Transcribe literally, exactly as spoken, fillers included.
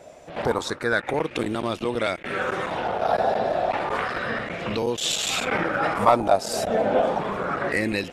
pero se queda corto y nada más logra dos bandas en el